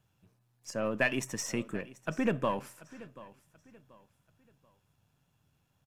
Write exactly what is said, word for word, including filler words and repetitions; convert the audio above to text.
So that is the secret. A bit of both.